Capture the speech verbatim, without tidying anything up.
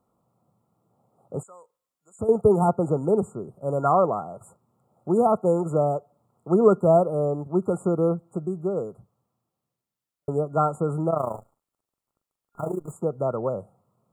And so the same thing happens in ministry and in our lives. We have things that we look at and we consider to be good. And yet God says, no, I need to step that away.